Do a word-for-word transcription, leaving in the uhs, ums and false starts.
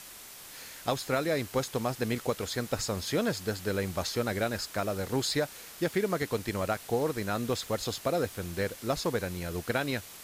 Australia ha impuesto más de mil cuatrocientas sanciones desde la invasión a gran escala de Rusia y afirma que continuará coordinando esfuerzos para defender la soberanía de Ucrania.